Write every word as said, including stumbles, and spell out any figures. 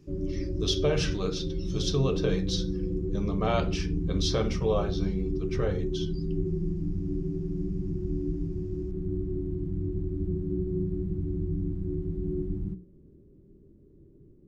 The specialist facilitates in the match and centralizing the trades.